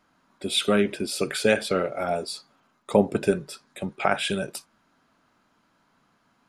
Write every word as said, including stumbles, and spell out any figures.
described his successor as "competent, compassionate".